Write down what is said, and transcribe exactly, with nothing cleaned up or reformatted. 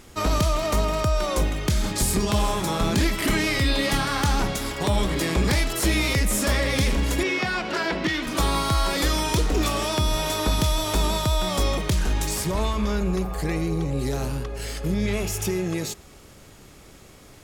Сломаны крылья огненной птицей, я пробиваю дно. Сломаны крылья вместе не